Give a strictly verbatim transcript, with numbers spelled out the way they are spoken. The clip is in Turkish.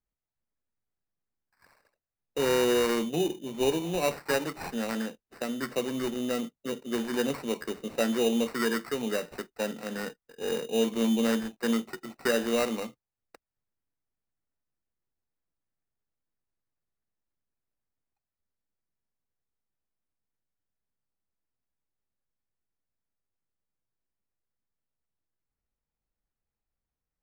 Ee, bu zorunlu askerlik için hani sen bir kadın gözünden gözüyle nasıl bakıyorsun? Sence olması gerekiyor mu gerçekten? Hani e, ordunun buna cidden ihtiyacı var mı?